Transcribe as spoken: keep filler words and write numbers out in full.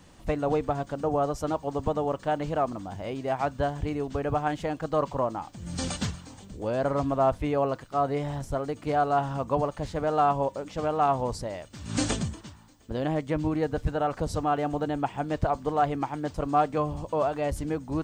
fayla way baha ka dhawaada sana qodobada warkaan hiraamnama ee idaacada radio baydhabo haanshaan ka door corona weerar madaafi oo la ka qaaday saldhigyaal gobolka shabeellaha shabeellaha hoose madaxweynaha jamhuuriyadda federaalka Soomaaliya mudane Maxamed Cabdullaahi Maxamed Farmaajo oo agaasimay guud